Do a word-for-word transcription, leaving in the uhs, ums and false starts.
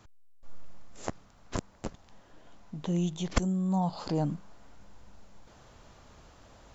да иди ты нахрен